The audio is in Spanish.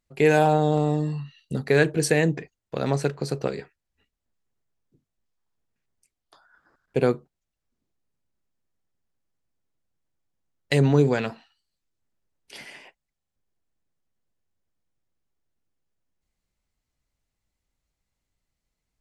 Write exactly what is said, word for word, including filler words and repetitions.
Queda, nos queda el precedente. Podemos hacer cosas todavía. Pero es muy bueno.